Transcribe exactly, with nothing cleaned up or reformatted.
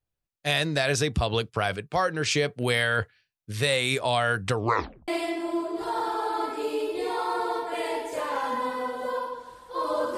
And that is a public-private partnership where they are direct.